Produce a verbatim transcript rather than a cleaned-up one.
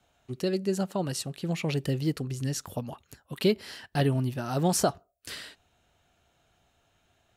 avec des informations qui vont changer ta vie et ton business, crois-moi. Ok ? Allez, on y va. Avant ça,